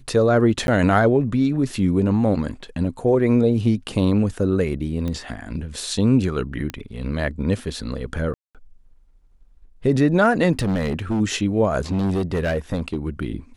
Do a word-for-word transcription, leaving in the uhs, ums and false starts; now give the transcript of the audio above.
Till I return I will be with you in a moment." And accordingly he came with a lady in his hand, of singular beauty and magnificently apparelled. He did not intimate who she was, neither did I think it would be